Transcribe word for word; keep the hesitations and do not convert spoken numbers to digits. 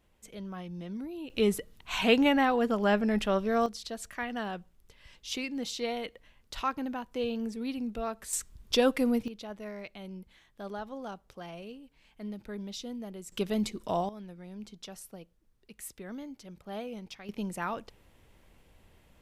in my memory is hanging out with eleven or twelve year olds, just kind of shooting the shit, talking about things, reading books, joking with each other, and the level of play and the permission that is given to all in the room to just like experiment and play and try things out.